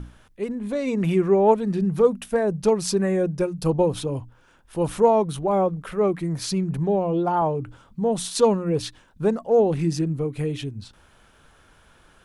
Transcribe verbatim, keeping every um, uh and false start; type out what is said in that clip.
In vain he roared and invoked fair Dulcinea del Toboso, for Frog's wild croaking seemed more loud, more sonorous than all his invocations.